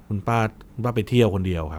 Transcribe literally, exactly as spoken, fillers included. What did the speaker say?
คุณป้าคุณป้าไปเที่ยวคนเดียวครับ